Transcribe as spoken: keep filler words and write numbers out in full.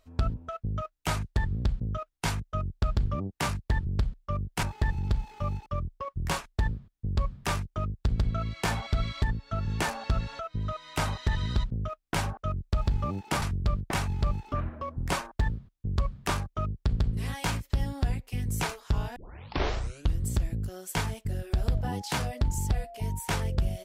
Like a robot, shorting circuits like it.